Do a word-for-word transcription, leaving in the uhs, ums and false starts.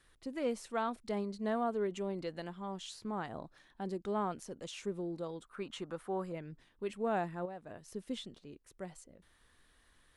To this Ralph deigned no other rejoinder than a harsh smile and a glance at the shrivelled old creature before him, which were, however, sufficiently expressive.